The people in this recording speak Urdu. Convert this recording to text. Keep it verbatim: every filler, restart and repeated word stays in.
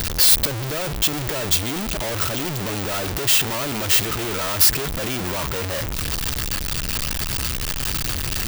ستپدا چلکا جھیل اور خلیج بنگال کے شمال مشرقی راس کے قریب واقع ہے۔